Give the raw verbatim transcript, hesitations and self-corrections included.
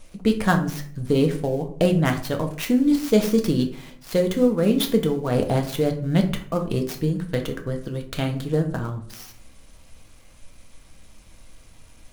becomes therefore a matter of true necessity so to arrange the doorway as to admit of its being fitted with rectangular valves.